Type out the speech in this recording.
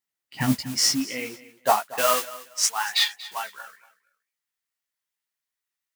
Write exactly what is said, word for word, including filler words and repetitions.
countyca dot gov slash library.